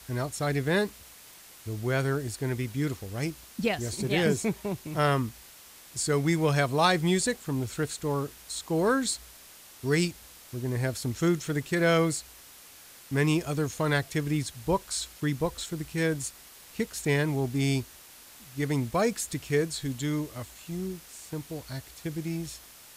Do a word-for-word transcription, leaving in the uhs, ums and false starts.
an outside event, the weather is going to be beautiful, right? Yes. Yes, it yes. is. um, so we will have live music from the thrift store Scores. Great. We're going to have some food for the kiddos. Many other fun activities, books, free books for the kids. Kickstand will be giving bikes to kids who do a few simple activities.